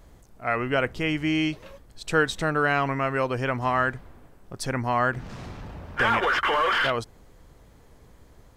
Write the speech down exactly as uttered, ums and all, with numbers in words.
Alright, we've got a K V. His turret's turned around. We might be able to hit him hard. Let's hit him hard. Dang that it. was close. That was...